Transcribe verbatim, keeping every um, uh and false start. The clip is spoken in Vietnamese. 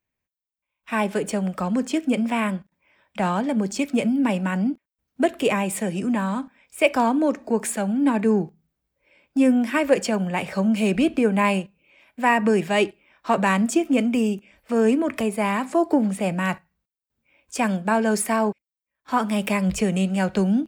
Hai vợ chồng có một chiếc nhẫn vàng. Đó là một chiếc nhẫn may mắn. Bất kỳ ai sở hữu nó sẽ có một cuộc sống no đủ. Nhưng hai vợ chồng lại không hề biết điều này. Và bởi vậy, họ bán chiếc nhẫn đi với một cái giá vô cùng rẻ mạt. Chẳng bao lâu sau, họ ngày càng trở nên nghèo túng.